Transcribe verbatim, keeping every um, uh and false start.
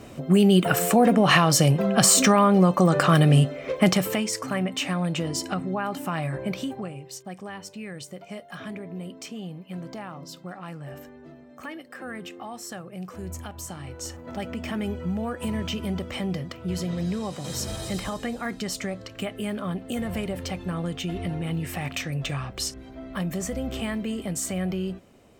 We need affordable housing, a strong local economy, and to face climate challenges of wildfire and heat waves like last year's that hit one hundred eighteen in the Dalles where I live. Climate courage also includes upsides, like becoming more energy independent using renewables and helping our district get in on innovative technology and manufacturing jobs. I'm visiting Canby and Sandy